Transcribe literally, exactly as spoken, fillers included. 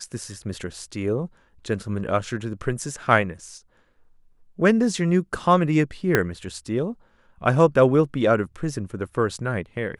This is Mister Steele, gentleman usher to the Prince's Highness. When does your new comedy appear, Mister Steele? I hope thou wilt be out of prison for the first night, Harry.